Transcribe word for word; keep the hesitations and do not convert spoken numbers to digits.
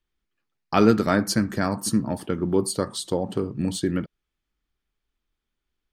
Alle dreizehn Kerzen auf der Geburtstagstorte muss sie mit